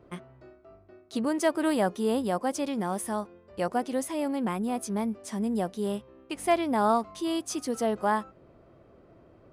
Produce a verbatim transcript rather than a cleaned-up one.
기본적으로 여기에 여과제를 넣어서 여과기로 사용을 많이 하지만 저는 여기에 흑사를 넣어 피에이치 조절과